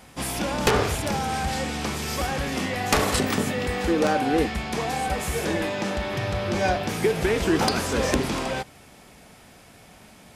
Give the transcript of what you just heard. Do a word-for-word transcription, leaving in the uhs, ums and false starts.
Pretty loud to me. You got good bass reflex, I see.